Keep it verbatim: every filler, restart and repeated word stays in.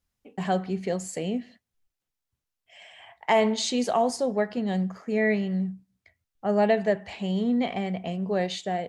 to help you feel safe. And she's also working on clearing a lot of the pain and anguish that